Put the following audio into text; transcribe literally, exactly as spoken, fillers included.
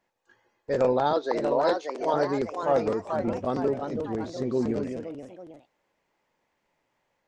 It allows a large quantity of cargo to be bundled into a single unit.